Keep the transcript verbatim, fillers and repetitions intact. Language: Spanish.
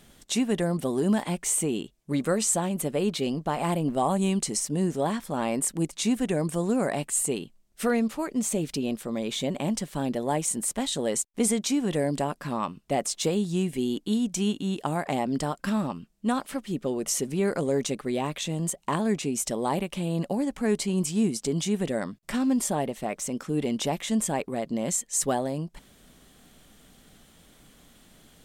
Juvederm Voluma X C. Reverse signs of aging by adding volume to smooth laugh lines with Juvederm Volure X C. For important safety information and to find a licensed specialist, visit Juvederm dot com. That's J U V E D E R M dot com. Not for people with severe allergic reactions, allergies to lidocaine, or the proteins used in Juvederm. Common side effects include injection site redness, swelling,